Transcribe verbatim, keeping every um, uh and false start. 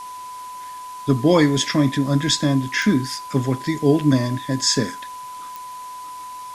The boy was trying to understand the truth of what the old man had said.